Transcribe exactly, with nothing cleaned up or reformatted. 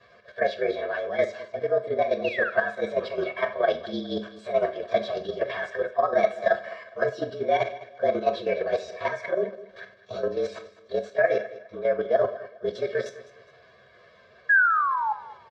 fresh version of iOS, you have to go through that initial process, entering your Apple I D, setting up your Touch I D, your passcode, all that stuff. Once you do that, go ahead and enter your device's passcode, and just get started. And there we go. Widget for